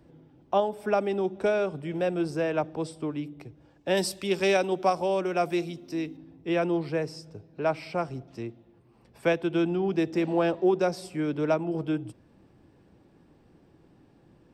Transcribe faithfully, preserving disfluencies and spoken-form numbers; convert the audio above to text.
Enflammez nos cœurs du même zèle apostolique, inspirez à nos paroles la vérité et à nos gestes la charité. Faites de nous des témoins audacieux de l'amour de Dieu.